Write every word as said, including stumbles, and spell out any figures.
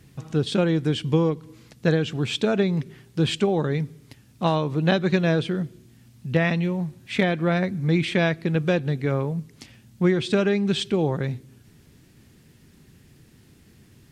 the study of this book, that as we're studying the story of Nebuchadnezzar, Daniel, Shadrach, Meshach, and Abednego, we are studying the story